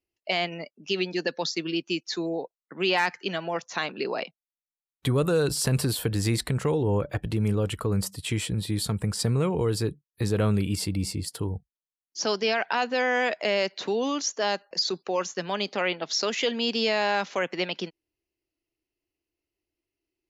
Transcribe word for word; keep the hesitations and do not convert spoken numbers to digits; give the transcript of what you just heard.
and giving you the possibility to react in a more timely way. Do other Centers for Disease Control or epidemiological institutions use something similar, or is it is it only E C D C's tool? So there are other uh, tools that supports the monitoring of social media for epidemic